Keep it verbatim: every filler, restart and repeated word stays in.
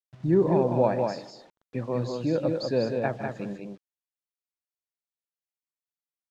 You are wise, because you observe everything.